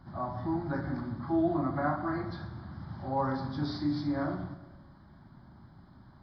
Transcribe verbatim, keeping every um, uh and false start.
uh, plume that can cool and evaporate, or is it just C C M?